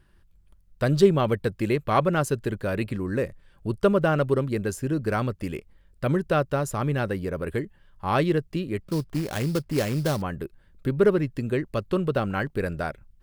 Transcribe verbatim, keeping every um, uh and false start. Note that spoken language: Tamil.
தஞ்சை மாவட்டத்திலே பாபநாசத்திற்கு அருகிலுள்ள உத்தமதானபுரம் என்ற சிறு கிராமத்திலே தமிழ்த் தாத்தா சாமிநாதையர் அவர்கள் ஆயிரத்தி எட்நூத்தி ஐம்பத்தி ஐந்தாம் ஆண்டு பிப்ரவரி திங்கள் பத்தொன்பதாம் நாள் பிறந்தார்.